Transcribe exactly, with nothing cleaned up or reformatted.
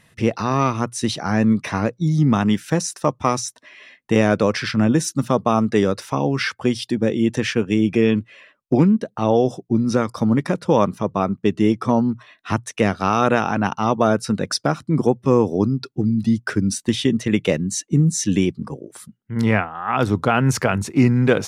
P A hat sich ein K I-Manifest verpasst. Der Deutsche Journalistenverband, D J V, spricht über ethische Regeln. Und auch unser Kommunikatorenverband B D C O M hat gerade eine Arbeits- und Expertengruppe rund um die künstliche Intelligenz ins Leben gerufen. Ja, also ganz, ganz in das